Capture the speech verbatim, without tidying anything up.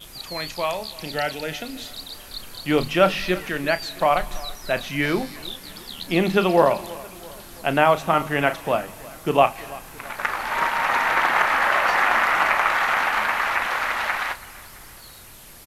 twenty twelve, congratulations. You have just shipped your next product, that's you, into the world. And now it's time for your next play. Good luck.